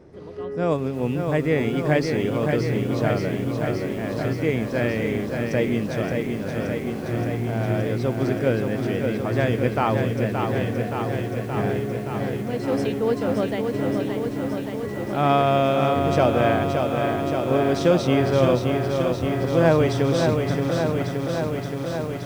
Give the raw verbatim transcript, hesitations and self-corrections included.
那我们我们拍电影一开始以后都是停下来，停下来，其实电影在在运转，在运转，在运转，呃，有时候不是个人的决定，好像有个大围在大围在大围在大围在大围。会休息多久后再多久后再多久后再多久？呃，不晓得，不晓得，不晓得。我我休息的时候，休息的时候不太会休息，不太会休息，不太会休息，不太会休息。